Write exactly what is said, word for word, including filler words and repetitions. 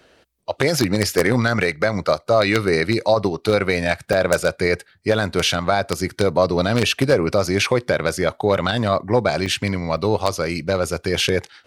A pénzügyminisztérium nemrég bemutatta a jövő évi adótörvények tervezetét. Jelentősen változik több adó nem, és kiderült az is, hogy tervezi a kormány a globális minimumadó hazai bevezetését.